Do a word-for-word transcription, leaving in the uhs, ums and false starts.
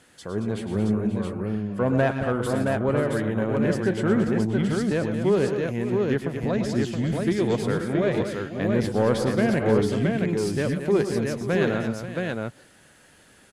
or in this room, in this room, from that person, that whatever, you know, and it's the truth. When you step foot in different places, you feel a certain way. And as far as Savannah goes, you can step foot in Savannah,